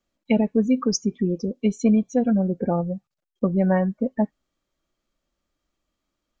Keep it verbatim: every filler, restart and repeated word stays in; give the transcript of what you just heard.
Era così costituito e si iniziarono le prove, ovviamente a